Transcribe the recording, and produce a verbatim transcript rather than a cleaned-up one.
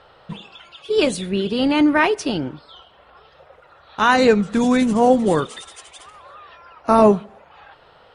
He is reading and writing. I am doing homework. Oh,